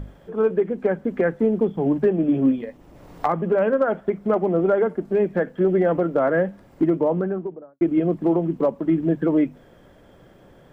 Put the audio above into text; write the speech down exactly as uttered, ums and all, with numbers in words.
देखिए कैसी कैसी इनको सहूलतें मिली हुई है। आप भी आए ना सिक्स में आपको नजर आएगा कितने फैक्ट्रियों के यहाँ पर घर हैं कि जो गवर्नमेंट ने उनको बना के दिए, करोड़ों की प्रॉपर्टीज में सिर्फ एक